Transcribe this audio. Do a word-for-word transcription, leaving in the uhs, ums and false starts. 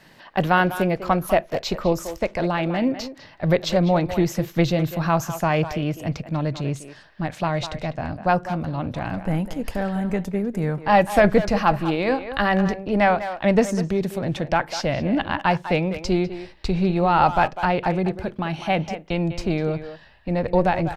advancing a concept that she calls thick alignment, a richer, more inclusive vision for how societies and technologies might flourish together. Welcome, Alondra. Thank you, Caroline. Good to be with you. Uh, it's so good to have you. And, you know, I mean, this is a beautiful introduction, I think, to, to who you are, but I, I really put my head into, you know, all that